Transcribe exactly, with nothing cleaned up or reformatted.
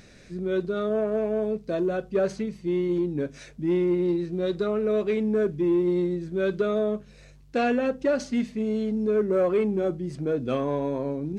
Bisme dans Talapia si fine, bisme dans l'orine, bisme dans Talapia si fine, l'orine, bisme dans.